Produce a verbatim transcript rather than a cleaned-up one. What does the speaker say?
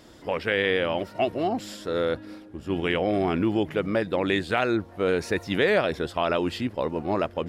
Projet en France, euh, nous ouvrirons un nouveau Club Med dans les Alpes euh, cet hiver et ce sera là aussi probablement la première.